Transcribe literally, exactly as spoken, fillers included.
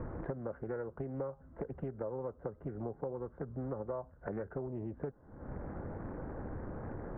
تم خلال القمة تأكيد ضرورة تركيز مفاوضة سد النهضة على كونه سد